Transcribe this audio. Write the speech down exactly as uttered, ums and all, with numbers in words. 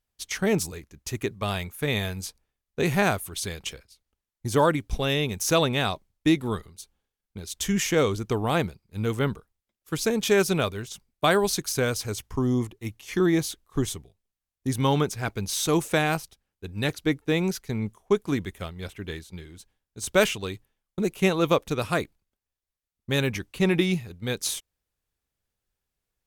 translate to ticket-buying fans they have for Sanchez. He's already playing and selling out big rooms and has two shows at the Ryman in November. For Sanchez and others, viral success has proved a curious crucible. These moments happen so fast that next big things can quickly become yesterday's news, especially when they can't live up to the hype. Manager Kennedy admits